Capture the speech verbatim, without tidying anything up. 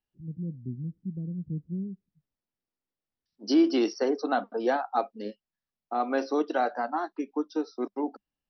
मतलब बिजनेस के बारे में सोच रहे हो? जी जी, सही सुना भैया आपने। अ, मैं सोच रहा था ना कि कुछ शुरू